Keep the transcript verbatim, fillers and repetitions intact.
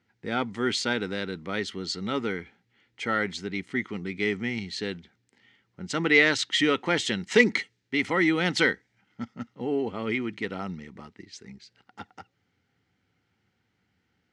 The obverse side of that advice was another charge that he frequently gave me. He said, "When somebody asks you a question, think before you answer." Oh, how he would get on me about these things.